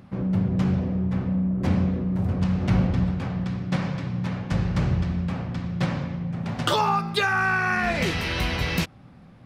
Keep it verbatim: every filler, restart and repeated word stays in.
Kanye!